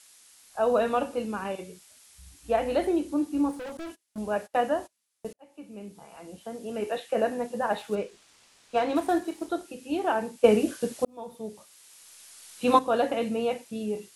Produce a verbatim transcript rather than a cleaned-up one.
او عمارة المعابد. يعني لازم يكون في مصادر مؤكدة نتأكد منها، يعني عشان ايه ما يبقاش كلامنا كده عشوائي. يعني مثلا في كتب كتير عن التاريخ بتكون موثوقة، في مقالات علمية كتير،